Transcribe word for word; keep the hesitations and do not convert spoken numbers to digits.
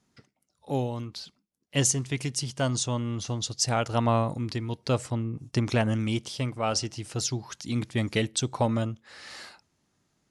Und es entwickelt sich dann so ein, so ein Sozialdrama um die Mutter von dem kleinen Mädchen quasi, die versucht, irgendwie an Geld zu kommen